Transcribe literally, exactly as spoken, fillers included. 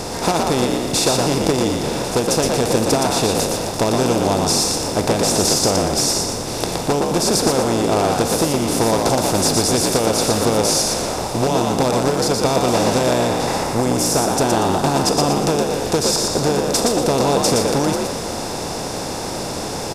Happy shall he be that taketh and dasheth thy little ones against the stones. Well, this is where we, uh, the theme for our conference was this verse from verse one. By the rivers of Babylon, there we sat down. And um, the, the, the talk that I'd like to brief